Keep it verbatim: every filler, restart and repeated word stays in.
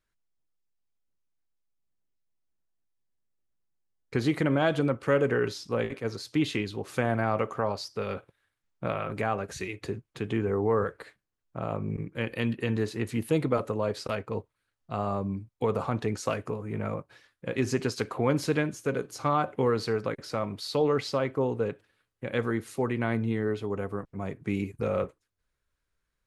Because you can imagine the predators, like as a species, will fan out across the uh, galaxy to to do their work. Um, and, and and just if you think about the life cycle, um, or the hunting cycle, you know, is it just a coincidence that it's hot, or is there like some solar cycle that, you know, every forty-nine years or whatever it might be, the